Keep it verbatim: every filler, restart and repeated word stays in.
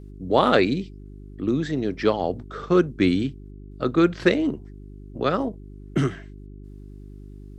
why losing your job could be a good thing. Well,